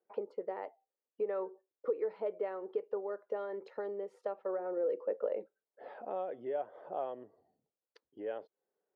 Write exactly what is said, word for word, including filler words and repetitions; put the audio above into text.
into that, you know, put your head down, get the work done, turn this stuff around really quickly? Uh, yeah. Um, yeah.